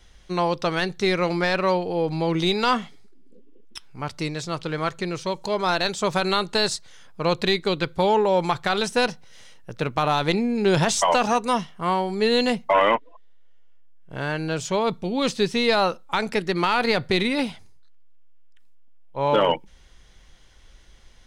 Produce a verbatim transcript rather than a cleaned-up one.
Otamendi, Romero og Molina. Martínez náttúrulega í markinu, svo koma er Enzo Fernandes, Rodrigo de Paul og McAllister. Þetta eru bara vinnu hestar þarna á miðunni. Já, já. En svo er búist við því að Angel Di Maria byrji og já.